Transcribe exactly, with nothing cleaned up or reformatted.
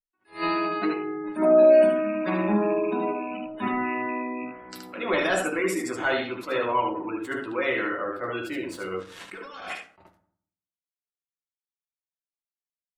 Anyway, that's the basics of how you can play along with Drift Away or, or cover the tune. So good luck.